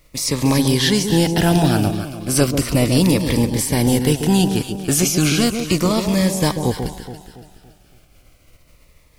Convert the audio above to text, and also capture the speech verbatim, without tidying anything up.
В моей жизни роману, за вдохновение при написании этой книги, за сюжет и, главное, за опыт.